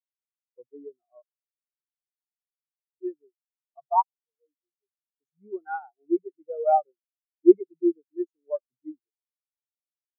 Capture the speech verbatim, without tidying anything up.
for being a giving, a box of believers. It's you and I. When we get to go out and we get to do this mission work for Jesus.